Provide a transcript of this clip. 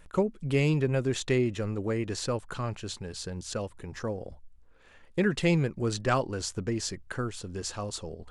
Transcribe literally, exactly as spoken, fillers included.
Cope gained another stage on the way to self-consciousness and self-control. Entertainment was doubtless the basic curse of this household.